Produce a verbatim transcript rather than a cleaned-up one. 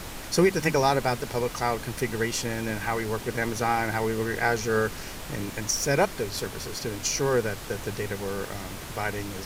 So we have to think a lot about the public cloud configuration and how we work with Amazon, how we work with Azure, and, and set up those services to ensure that, that the data we're um, providing is